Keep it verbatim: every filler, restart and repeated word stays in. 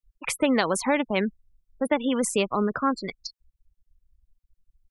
Next thing that was heard of him was that he was safe on the continent.